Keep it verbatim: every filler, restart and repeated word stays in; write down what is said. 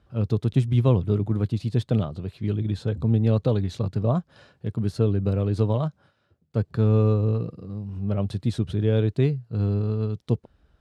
To totiž bývalo do roku dva tisíce čtrnáct, ve chvíli, kdy se jako měnila ta legislativa, jako by se liberalizovala, tak v rámci té subsidiarity to